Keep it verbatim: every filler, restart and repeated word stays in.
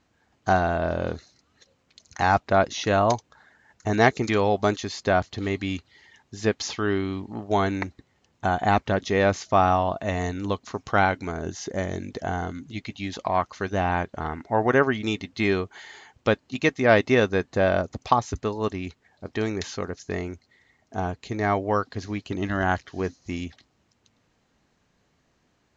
uh, app.shell, and that can do a whole bunch of stuff to maybe zip through one uh, app.js file and look for pragmas, and um, you could use awk for that, um, or whatever you need to do. But you get the idea that uh, the possibility of doing this sort of thing uh, can now work, because we can interact with the